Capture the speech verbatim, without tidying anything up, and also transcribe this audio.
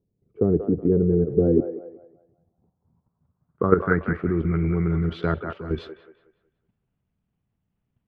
trying to keep the enemy at bay. Father, thank you for those men and women and their sacrifice.